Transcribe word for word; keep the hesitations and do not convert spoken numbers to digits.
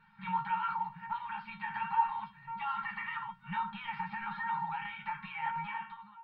Último trabajo. Ahora sí te atrapamos. Ya te tenemos. No quieres hacernos una jugarreta, Pierre. Ya todo...